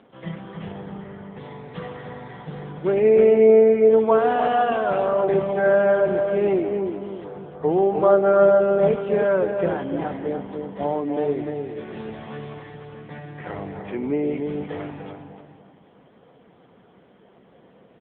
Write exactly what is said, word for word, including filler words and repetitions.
Wait a while, eternity. Oh, Mother Nature got nothing on me. Come to me.